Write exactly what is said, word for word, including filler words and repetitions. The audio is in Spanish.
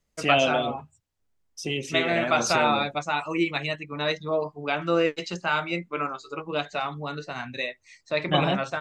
Me pasaba. Sí, sí, Me, me era pasaba, demasiado. me pasaba. Oye, imagínate que una vez yo jugando, de hecho, estaban bien. Bueno, nosotros jugá- estábamos jugando San Andrés. Sabes que por lo Ajá. general